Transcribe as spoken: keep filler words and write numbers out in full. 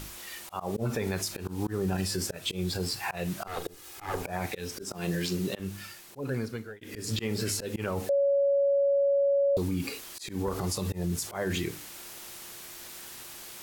Uh, one thing that's been really nice is that James has had uh, our back as designers, and, and one thing that's been great is James has said, you know, a week to work on something that inspires you.